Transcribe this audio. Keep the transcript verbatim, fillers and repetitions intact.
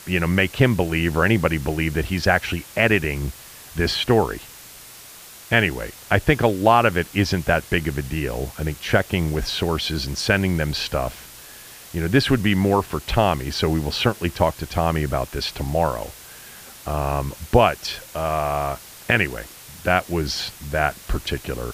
you know, make him believe or anybody believe that he's actually editing this story. Anyway, I think a lot of it isn't that big of a deal. I think checking with sources and sending them stuff, you know, this would be more for Tommy, so we will certainly talk to Tommy about this tomorrow. Um, but uh, anyway, that was that particular